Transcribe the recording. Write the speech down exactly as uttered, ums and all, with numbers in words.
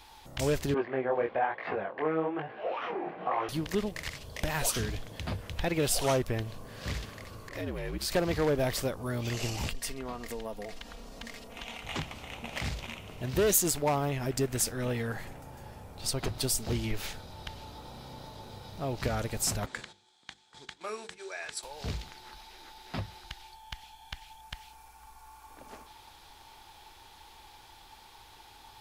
All we have to do is make our way back to that room. Oh, you little bastard. Had to get a swipe in. Anyway, we just gotta make our way back to that room and we can continue on with the level. And this is why I did this earlier. Just so I could just leave. Oh god, I got stuck. Move, you asshole!